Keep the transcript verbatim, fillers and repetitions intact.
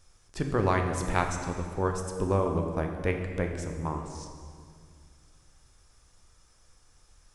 Timberline has passed till the forests below look like dank banks of moss.